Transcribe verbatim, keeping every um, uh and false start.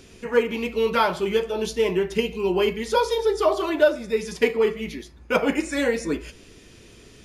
Get ready to be nickel and dime, so you have to understand they're taking away features. So it seems like Sony does these days to take away features. I mean, seriously.